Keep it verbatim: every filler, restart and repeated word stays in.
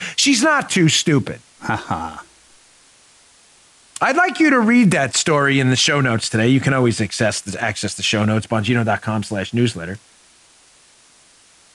She's not too stupid. Haha. I'd like you to read that story in the show notes today. You can always access the, access the show notes, Bongino dot com slash newsletter.